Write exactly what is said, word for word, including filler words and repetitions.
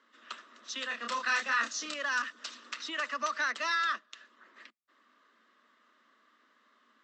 Tira que eu vou cagar, tira! Tira que eu vou cagar!